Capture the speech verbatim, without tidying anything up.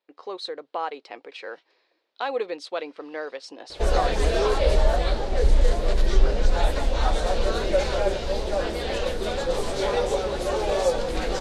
closer to body temperature. I would have been sweating from nervousness.